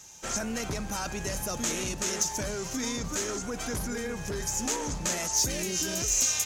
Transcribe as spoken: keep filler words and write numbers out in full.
전 내겐 밥이 됐어 baby. It's very real with this lyrics. Mad Jesus.